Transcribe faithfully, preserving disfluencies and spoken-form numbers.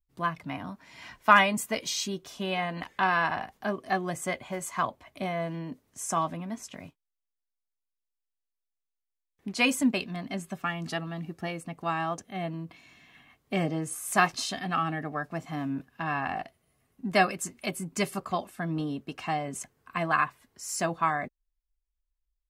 blackmail, finds that she can uh, elicit his help in solving a mystery. Jason Bateman is the fine gentleman who plays Nick Wilde, and it is such an honor to work with him, uh, though it's it's difficult for me because I laugh so hard.